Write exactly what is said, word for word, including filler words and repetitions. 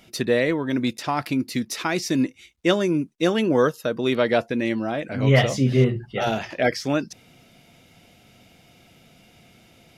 Today, we're going to be talking to Tyson Illing, Illingworth. I believe I got the name right. I hope yes, so. you did. Yeah. Uh, excellent.